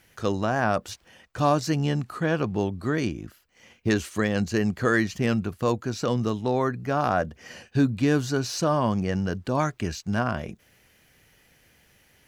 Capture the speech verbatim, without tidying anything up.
collapsed, causing incredible grief. His friends encouraged him to focus on the Lord God, who gives a song in the darkest night.